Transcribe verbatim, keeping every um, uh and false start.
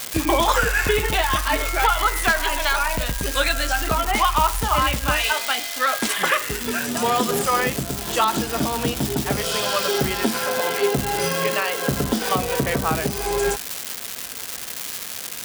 Yeah, I tried. Public service announcement. Look at this. On it. Well, also, I went up my throat. Moral of the story, Josh is a homie. Every single one of the readers is a homie. Good night. Long live Harry Potter.